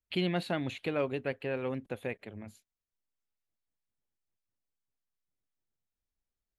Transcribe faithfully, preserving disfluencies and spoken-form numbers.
احكيلي مثلا مشكلة واجهتك كده لو انت فاكر مثلا.